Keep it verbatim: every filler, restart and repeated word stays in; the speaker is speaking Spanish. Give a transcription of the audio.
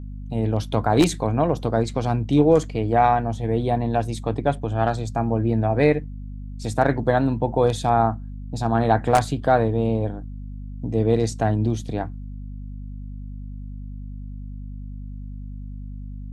eh, los tocadiscos, ¿no? Los tocadiscos antiguos que ya no se veían en las discotecas, pues ahora se están volviendo a ver. Se está recuperando un poco esa, esa manera clásica de ver, de ver esta industria.